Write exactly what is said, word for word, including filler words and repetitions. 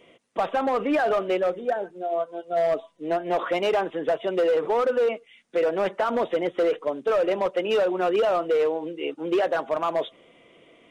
pasamos días donde los días no, no, nos, no, nos generan sensación de desborde, pero no estamos en ese descontrol. Hemos tenido algunos días donde un, un día transformamos